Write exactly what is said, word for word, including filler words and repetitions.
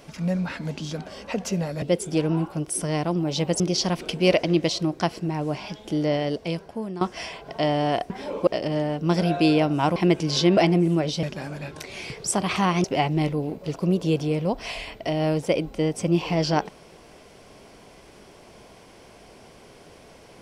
الفنان محمد اللم حدثينا على البات ديالو من كنت صغيره ومعجبات. عندي شرف كبير اني باش نوقف مع واحد الايقونه مغربيه معروف محمد اللم. انا من المعجبات العمل هذا بصراحه عند اعماله بالكوميديا ديالو. زائد ثاني حاجه